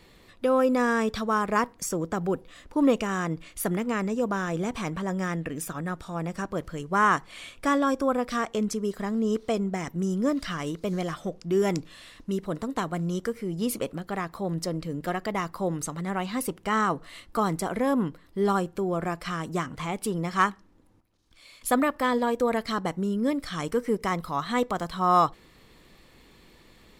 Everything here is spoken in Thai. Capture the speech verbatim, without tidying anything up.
โดยนายทวารัตน์สูตบุตรผู้อำนวยการสำนักงานนโยบายและแผนพลังงานหรือสนพ.นะคะเปิดเผยว่าการลอยตัวราคา เอ็น จี วี ครั้งนี้เป็นแบบมีเงื่อนไขเป็นเวลาหกเดือนมีผลตั้งแต่วันนี้ก็คือยี่สิบเอ็ดมกราคมจนถึงกรกฎาคมสองพันห้าร้อยห้าสิบเก้าก่อนจะเริ่มลอยตัวราคาอย่างแท้จริงนะคะสำหรับการลอยตัวราคาแบบมีเงื่อนไขก็คือการขอให้ปตท.